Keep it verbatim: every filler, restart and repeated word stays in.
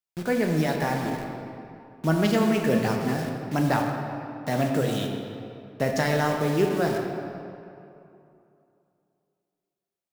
มันก็ยังมีอาการอยู่มันไม่ใช่ว่าไม่เกิดดับนะมันดับแต่มันเกิดอีกแต่ใจเราไปยึดว่า